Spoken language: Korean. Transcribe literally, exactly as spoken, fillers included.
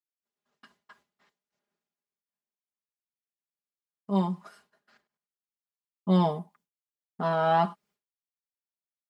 어. 어. 아.